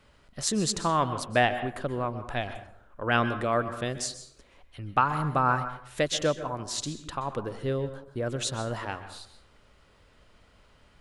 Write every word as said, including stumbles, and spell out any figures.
As soon as Tom was back, we cut along the path, around the garden fence, and by and by fetched up on the steep top of the hill the other side of the house.